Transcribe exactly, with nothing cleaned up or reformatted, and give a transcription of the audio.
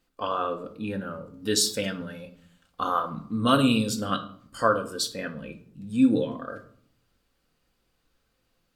of, you know, this family. Um, money is not part of this family. You are.